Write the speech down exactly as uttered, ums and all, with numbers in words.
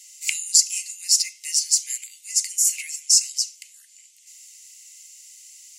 Those egoistic businessmen always consider themselves important.